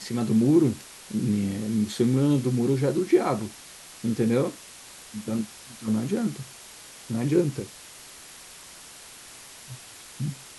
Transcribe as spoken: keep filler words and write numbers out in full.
cima do muro, em cima do muro já é do diabo, entendeu? Então, então não adianta, não adianta.